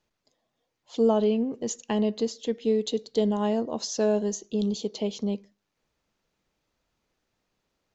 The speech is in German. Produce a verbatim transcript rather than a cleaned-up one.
Flooding ist eine Distributed Denial-of-Service ähnliche Technik.